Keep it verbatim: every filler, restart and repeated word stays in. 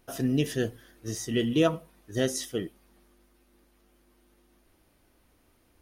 Ɣef nnif d tlelli d asfel.